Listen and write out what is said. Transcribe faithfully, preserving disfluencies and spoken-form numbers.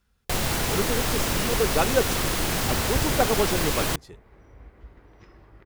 মনে তো হচ্ছে রীতিমতো জালিয়াতি আর প্রচুর টাকা পয়সা নিয়ে পাঠিয়েছে।